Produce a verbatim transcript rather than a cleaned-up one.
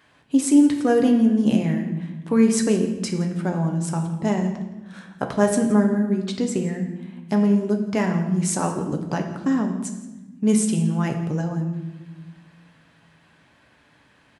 He seemed floating in the air, for he swayed to and fro on a soft bed. A pleasant murmur reached his ear, and when he looked down he saw what looked like clouds, misty and white below him.